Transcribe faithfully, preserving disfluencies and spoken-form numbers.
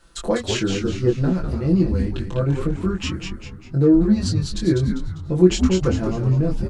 was quite sure that he had not in any way departed from virtue, and there were reasons, too, of which Torpenhow knew nothing.